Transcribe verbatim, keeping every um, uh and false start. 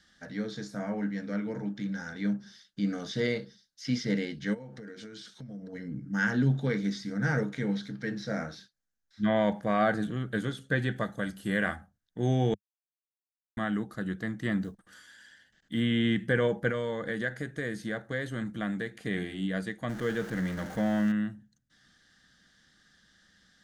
se estaba volviendo algo rutinario y no sé si seré yo, pero eso es como muy maluco de gestionar, ¿o qué? ¿Vos qué pensás? No, parce, eso, eso es pelle para cualquiera. Uh, maluca, yo te entiendo. Y, pero, pero ella qué te decía, pues, o en plan de qué, y hace cuánto ella terminó con.